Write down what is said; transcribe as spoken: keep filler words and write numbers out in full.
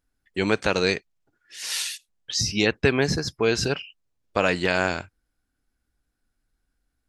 Yo me tardé siete meses, puede ser, para ya